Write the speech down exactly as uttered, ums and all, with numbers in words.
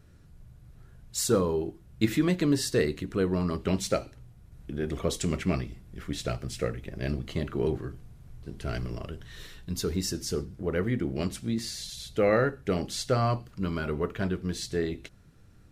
So if you make a mistake, you play a wrong note, don't stop. It'll cost too much money if we stop and start again, and we can't go over the time allotted. And so he said, so whatever you do, once we start, don't stop, no matter what kind of mistake.